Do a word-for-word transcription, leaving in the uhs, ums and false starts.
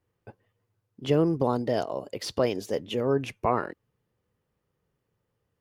Joan Blondell explains that George Barnes